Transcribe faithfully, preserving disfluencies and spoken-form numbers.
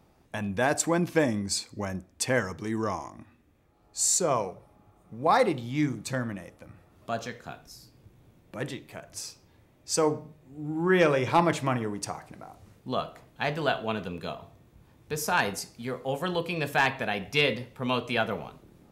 And that's when things went terribly wrong. So, why did you terminate them? Budget cuts. Budget cuts? So, really, how much money are we talking about? Look, I had to let one of them go. Besides, you're overlooking the fact that I did promote the other one.